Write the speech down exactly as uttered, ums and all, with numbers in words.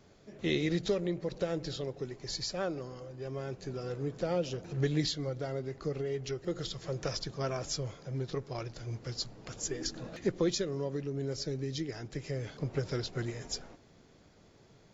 E i ritorni importanti sono quelli che si sanno, gli amanti dall'Ermitage, la bellissima Dana del Correggio, poi questo fantastico arazzo del Metropolitan, un pezzo pazzesco. E poi c'è la nuova illuminazione dei Giganti che completa l'esperienza.